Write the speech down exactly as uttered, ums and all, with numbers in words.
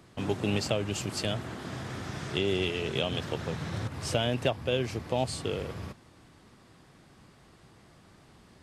Beaucoup de messages de soutien et, et en métropole. Ça interpelle, je pense, euh,